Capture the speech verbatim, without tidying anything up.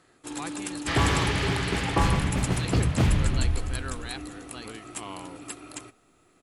Why can't his mom like, like a better rapper? Like, oh.